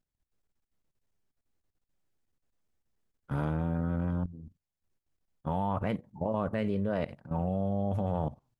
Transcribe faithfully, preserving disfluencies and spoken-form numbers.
อ่าอ๋อใต้โอ้ใต้ดินด้วยโอ้